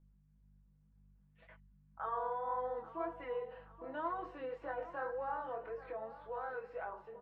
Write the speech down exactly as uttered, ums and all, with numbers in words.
En soi, c'est. Non, c'est c'est à savoir, parce qu'en soi, c'est alors c'est